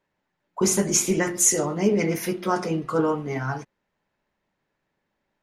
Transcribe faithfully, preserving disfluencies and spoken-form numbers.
Questa distillazione viene effettuata in colonne alte.